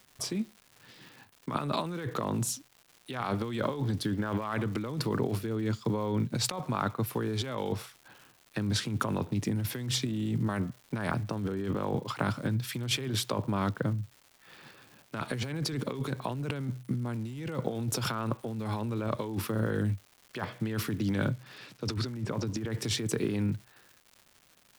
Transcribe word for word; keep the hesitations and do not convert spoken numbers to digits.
Maar aan de andere kant, ja, wil je ook natuurlijk naar waarde beloond worden of wil je gewoon een stap maken voor jezelf? En misschien kan dat niet in een functie, maar nou ja, dan wil je wel graag een financiële stap maken. Nou, er zijn natuurlijk ook andere manieren om te gaan onderhandelen over ja, meer verdienen. Dat hoeft hem niet altijd direct te zitten in